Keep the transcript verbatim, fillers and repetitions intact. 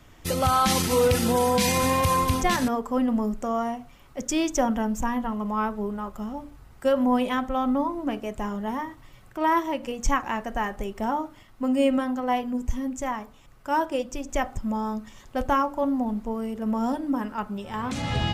cha nó khôi nó mù tôi chỉ chọn làm sai rằng là mọi vụ nó có cứ môi áp lo nón về cái tàu ra lá hay cái chạc à cái tà tỷ có một người mang cái lại nút than chạy có cái chỉ chập mòn là tao con mồn bùi là mớn màn ọt nhỉ á